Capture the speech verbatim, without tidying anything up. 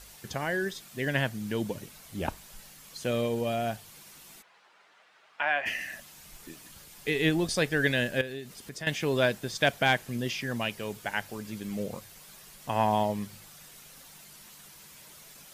retires, they're going to have nobody. Yeah. So, uh, I, it, it looks like they're going to, uh, it's potential that the step back from this year might go backwards even more. Um,